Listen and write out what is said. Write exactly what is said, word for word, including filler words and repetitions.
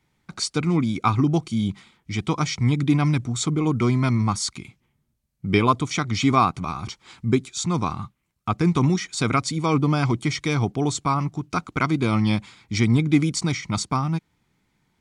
Tak strnulý a hluboký, že to až někdy na mne působilo dojmem masky. Byla to však živá tvář, byť snová, a tento muž se vracíval do mého těžkého polospánku tak pravidelně, že někdy víc než na spánek